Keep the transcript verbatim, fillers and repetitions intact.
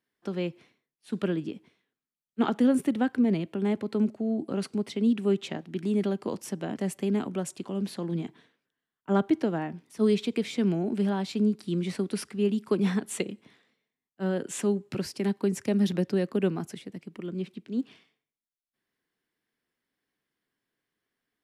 to vy super lidi. No a tyhle ty dva kmeny, plné potomků rozkmotřených dvojčat, bydlí nedaleko od sebe, té stejné oblasti kolem Soluně. A Lapitové jsou ještě ke všemu vyhlášení tím, že jsou to skvělí koňáci. E, jsou prostě na koňském hřbetu jako doma, což je taky podle mě vtipný.